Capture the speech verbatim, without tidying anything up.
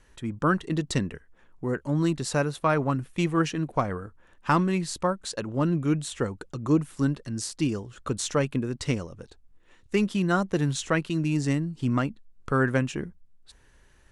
to be burnt into tinder, were it only to satisfy one feverish inquirer how many sparks at one good stroke a good flint and steel could strike into the tail of it. Think ye not that in striking these in he might, peradventure,